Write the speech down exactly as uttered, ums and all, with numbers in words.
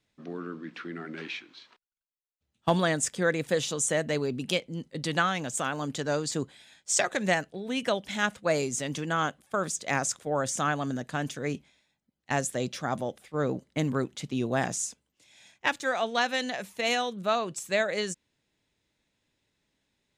border between our nations. Homeland Security officials said they would begin denying asylum to those who circumvent legal pathways and do not first ask for asylum in the country as they travel through en route to the U S. After eleven failed votes, there is